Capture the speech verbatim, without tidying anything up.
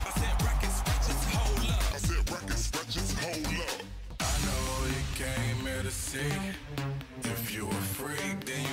I said racket scratches, hold up. I said racket scratches, hold up. I know you came here to see. If you a freak, then you